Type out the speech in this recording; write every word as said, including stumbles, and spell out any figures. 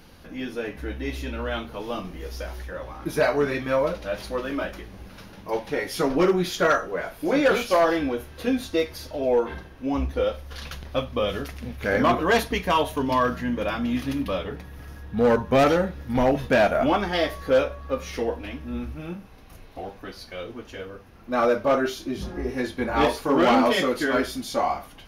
Is a tradition around Columbia, South Carolina. Is that where they mill it? That's where they make it. Okay, so what do we start with? We are starting with two sticks or one cup of butter. Okay. The recipe calls for margarine, but I'm using butter. More butter, more better. One half cup of shortening, mm-hmm. or Crisco, whichever. Now that butter is, is has been out it's for a while, so it's nice and soft.